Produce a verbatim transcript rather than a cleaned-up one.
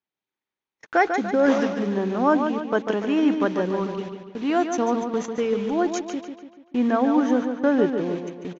Скачет дождик длинноногий по траве и по дороге, льется он в пустые бочки и на лужах в завиточки.